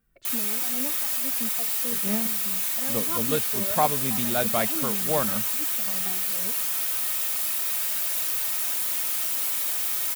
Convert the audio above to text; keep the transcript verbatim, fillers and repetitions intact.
Yeah. The, the list would probably be led by Kurt Warner.